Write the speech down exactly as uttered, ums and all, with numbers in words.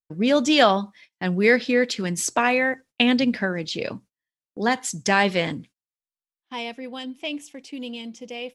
real deal, and we're here to inspire and encourage you. Let's dive in. Hi, everyone. Thanks for tuning in today